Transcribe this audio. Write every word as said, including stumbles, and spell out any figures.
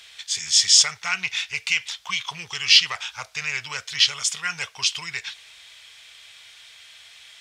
sessanta anni, e che qui comunque riusciva a tenere due attrici alla stragrande, a costruire